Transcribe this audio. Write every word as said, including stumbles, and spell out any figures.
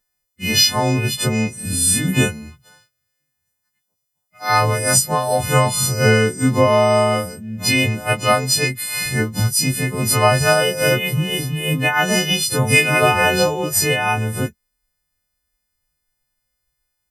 Wir schauen Richtung Süden. Aber erstmal auch noch äh, über den Atlantik, Pazifik und so weiter. Äh, in, in, in alle Richtungen, über alle Ozeane.